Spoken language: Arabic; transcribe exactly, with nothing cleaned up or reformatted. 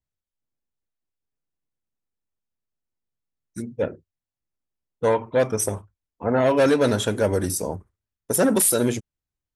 انت توقعت صح. انا غالبا هشجع باريس اه. بس انا بص انا مش